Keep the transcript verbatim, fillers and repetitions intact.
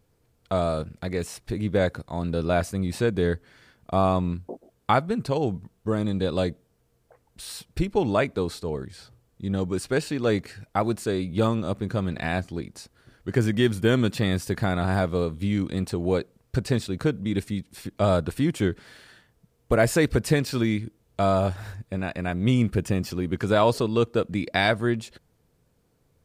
uh, I guess, piggyback on the last thing you said there. Um, I've been told, Brandon, that like s- people like those stories, you know, but especially like I would say young up and coming athletes, because it gives them a chance to kind of have a view into what potentially could be the fu- uh, the future. But I say potentially, uh, and I, and I mean potentially, because I also looked up the average